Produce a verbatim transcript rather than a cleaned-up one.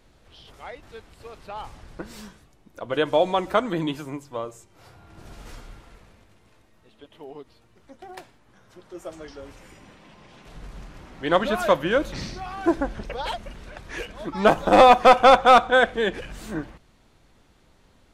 Schreitet zur Tat. Aber der Baummann kann wenigstens was. Ich bin tot. Das haben wir gleich. Wen habe ich jetzt verwirrt? Was? Oh Nein!